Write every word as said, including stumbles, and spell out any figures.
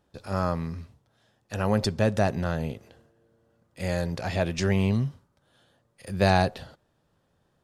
Um, and I went to bed that night, and I had a dream that